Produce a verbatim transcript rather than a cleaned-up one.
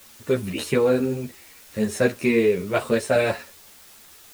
Pues brígido, weón, pensar que bajo esas